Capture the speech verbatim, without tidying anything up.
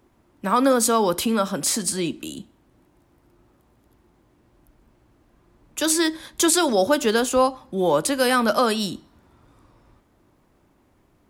然后那个时候我听了很嗤之以鼻，就是就是我会觉得说我这个样的恶意